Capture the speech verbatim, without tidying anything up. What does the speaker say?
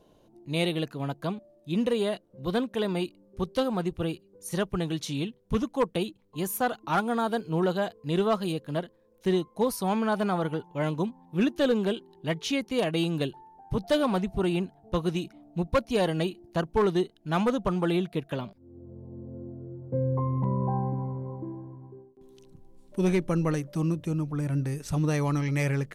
நேயர்களுக்கு வணக்கம். இன்றைய புதன்கிழமை புத்தக மதிப்புரை சிறப்பு நிகழ்ச்சியில் புதுக்கோட்டை எஸ் ஆர் அரங்கநாதன் நூலக நிர்வாக இயக்குனர் திரு கோ சுவாமிநாதன் அவர்கள் வழங்கும் விழுத்தலுங்கள் லட்சியத்தை அடையுங்கள் புத்தக மதிப்புரையின் பகுதி முப்பத்தி ஆறினை தற்பொழுது நமது பண்பலையில் கேட்கலாம். புதுகை பண்பலை தொண்ணூற்றி ஒன்று புள்ளி இரண்டு சமுதாய வானொலி நேயர்களுக்கு